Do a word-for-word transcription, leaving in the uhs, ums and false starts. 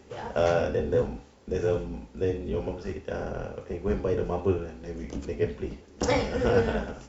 Uh, then the there's a then your mom said, uh, okay, go and buy the marble and then we they can play.